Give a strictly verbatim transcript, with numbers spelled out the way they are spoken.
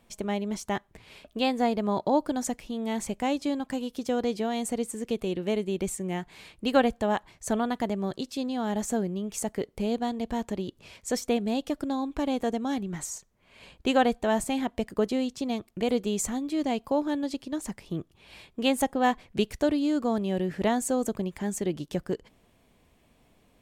してまいりました。現在でも多くの作品が世界中の歌劇場で上演され続けているヴェルディですが、リゴレットはその中でもいち、にを争う人気作、定番レパートリー、そして名曲のオンパレードでもあります。リゴレットはせんはっぴゃくごじゅういちねん、ヴェルディさんじゅうだいこう半の時期の作品。原作はビクトル・ユーゴーによるフランス王族に関する戯曲、